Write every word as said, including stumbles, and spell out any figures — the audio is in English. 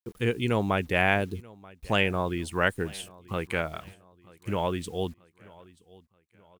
you know, my dad playing all these records, like, uh, you know, all these old